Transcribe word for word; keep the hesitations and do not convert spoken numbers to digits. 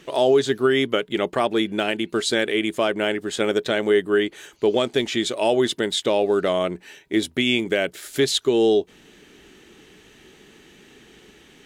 always agree, but, you know, probably ninety percent, eighty-five, ninety percent of the time we agree. But one thing she's always been stalwart on is being that fiscal